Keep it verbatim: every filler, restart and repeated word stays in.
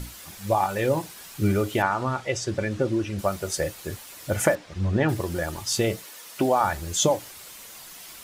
Valeo, lui lo chiama S trentadue cinquantasette. Perfetto, non è un problema. Se tu hai nel software